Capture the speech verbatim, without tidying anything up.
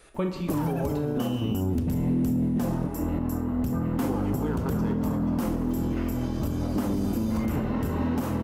twenty-four to nothing.